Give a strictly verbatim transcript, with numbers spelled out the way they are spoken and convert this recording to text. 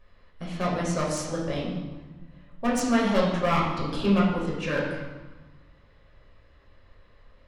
I felt myself slipping. Once my head dropped and came up with a jerk.